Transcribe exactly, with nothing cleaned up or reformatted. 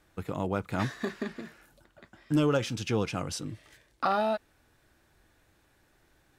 Look at our webcam. No relation to George Harrison? Uh,